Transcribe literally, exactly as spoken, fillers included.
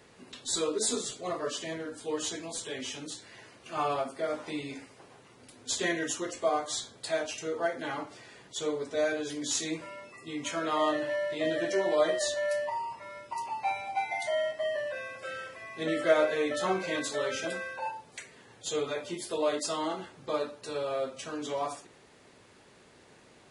So this is one of our standard floor signal stations. Uh, I've got the standard switch box attached to it right now. So with that, as you can see, you can turn on the individual lights. Then you've got a tone cancellation. So that keeps the lights on, but uh, turns off